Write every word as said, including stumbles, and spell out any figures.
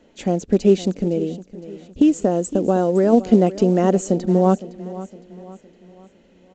Transportation Committee. He says that while rail connecting Madison to Milwaukee